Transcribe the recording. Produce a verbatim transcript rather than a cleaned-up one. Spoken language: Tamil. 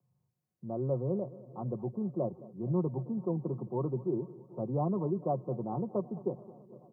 நல்ல வேளை அந்த புக்கிங் கிளார்க் என்னோட புக்கிங் கவுண்டருக்கு போறதுக்கு சரியான வழி காட்டுறதுனால தப்பிச்சேன்.